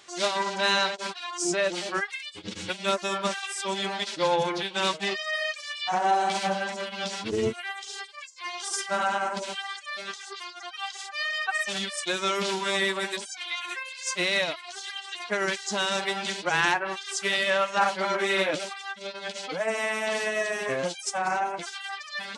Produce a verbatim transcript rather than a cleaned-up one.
Go now, set free. Another month so you be golden on me. I believe smile. I see you slither away with your tail. Correct tongue and you ride on the scale like a real red tide.